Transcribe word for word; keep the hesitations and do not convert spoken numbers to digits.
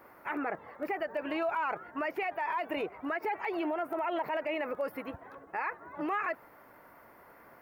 أحمر، مشيت الدبليو آر، مشيت أدري، مشيت أي منظمة الله خلقها هنا في كوست دي، ها؟ ما